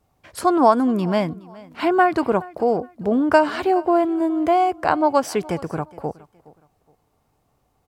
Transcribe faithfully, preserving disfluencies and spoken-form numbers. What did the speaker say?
손원웅님은 할 말도 그렇고 뭔가 하려고 했는데 까먹었을 때도 그렇고